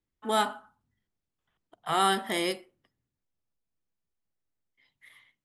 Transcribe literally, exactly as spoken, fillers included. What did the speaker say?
Vừa. Ờ thiệt.